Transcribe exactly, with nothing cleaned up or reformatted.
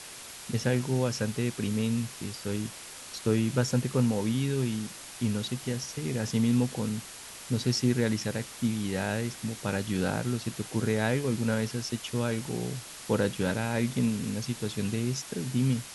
Es algo bastante deprimente, estoy, estoy bastante conmovido y, y no sé qué hacer. Asimismo, con, no sé si realizar actividades como para ayudarlo. ¿Se te ocurre algo? ¿Alguna vez has hecho algo por ayudar a alguien en una situación de estas? Dime.